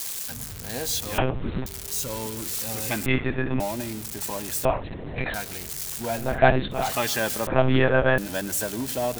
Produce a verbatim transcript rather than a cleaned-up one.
Yeah, so yeah. so uh, you can eat it in the morning before you start. Exactly. Well, da kann ich gleich programmieren, wenn, wenn es aufladen